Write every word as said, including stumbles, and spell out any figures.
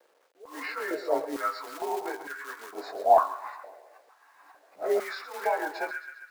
Let me show you something that's a little bit different with this alarm. I mean, you still got your tip.